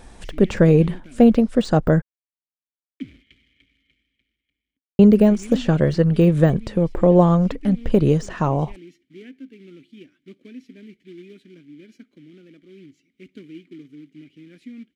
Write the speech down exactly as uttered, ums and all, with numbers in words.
betrayed, fainting for supper, leaned against the shutters and gave vent to a prolonged and piteous howl.